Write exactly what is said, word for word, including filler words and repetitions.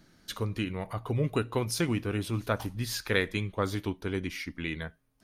discontinuo ha comunque conseguito risultati discreti in quasi tutte le discipline.